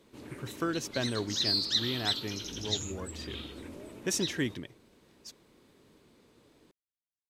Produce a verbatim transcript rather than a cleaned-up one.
who prefer to spend their weekends reenacting World War Two. This intrigued me.